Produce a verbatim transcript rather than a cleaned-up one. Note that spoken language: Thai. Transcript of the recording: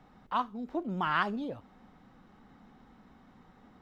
อ้าวมึงพูดหมาอย่างนี้เหรอ